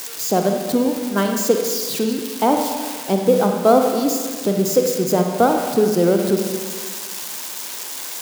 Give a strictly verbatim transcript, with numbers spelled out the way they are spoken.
seven two nine six three F and date of birth is twenty-sixth December two thousand two.